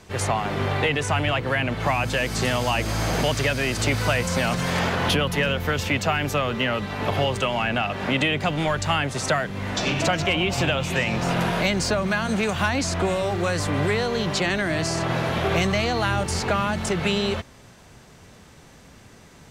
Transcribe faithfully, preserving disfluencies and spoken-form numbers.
They just assigned me like a random project, you know, like bolt together these two plates, you know, drill together the first few times, so, you know, the holes don't line up. You do it a couple more times, you start, start to get used to those things. And so Mountain View High School was really generous, and they allowed Scott to be